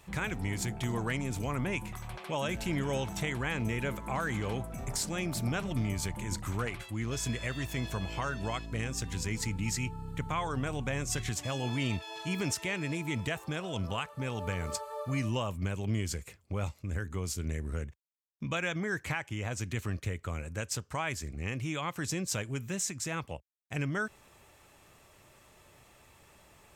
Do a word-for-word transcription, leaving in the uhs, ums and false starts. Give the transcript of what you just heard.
kind of music do Iranians want to make? Well, eighteen-year-old Tehran native Ario exclaims metal music is great. We listen to everything from hard rock bands such as A C D C to power metal bands such as Halloween, even Scandinavian death metal and black metal bands. We love metal music. Well, there goes the neighborhood. But Amir Kaki has a different take on it that's surprising, and he offers insight with this example. An American